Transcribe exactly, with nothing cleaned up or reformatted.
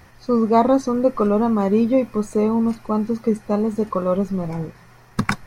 Sus garras son de color amarillo y posee unos cuantos cristales de color esmeralda.